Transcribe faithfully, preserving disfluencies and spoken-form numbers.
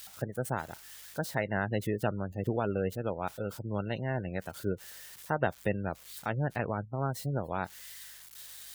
คณิตศาสตร์อ่ะก็ใช้นะในชีวิตประจำวันใช้ทุกวันเลยใช่แบบว่าเออคำนวณง่ายๆอะไรเงี้ยแต่คือถ้าแบบเป็นแบบอะไรที่มันแอดวานซ์มากๆเช่นแบบว่า